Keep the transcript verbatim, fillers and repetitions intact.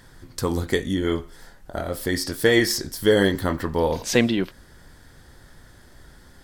to look at you uh, face to face. It's very uncomfortable. Same to you.